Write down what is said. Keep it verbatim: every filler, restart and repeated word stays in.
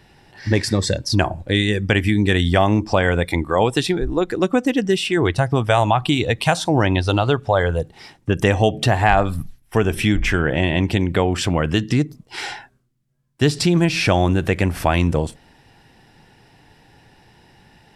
Makes no sense. No, but if you can get a young player that can grow with this, look look what they did this year. We talked about Valimaki. Kesselring is another player that that they hope to have for the future and, and can go somewhere. The, the, this team has shown that they can find those